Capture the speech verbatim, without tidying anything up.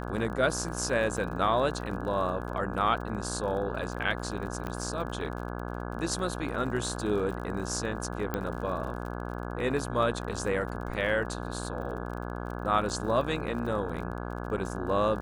When Augustine says that knowledge and love are not in the soul as accidents in its subject, this must be understood in the sense given above, inasmuch as they are compared to the soul, not as loving and knowing, but as loved